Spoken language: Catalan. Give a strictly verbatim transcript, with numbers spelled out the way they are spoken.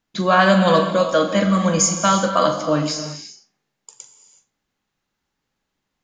Situada molt a prop del terme municipal de Palafolls.